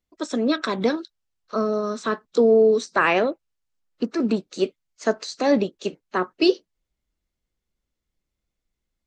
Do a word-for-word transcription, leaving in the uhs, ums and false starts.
pesennya kadang uh, satu style itu dikit, satu style dikit, tapi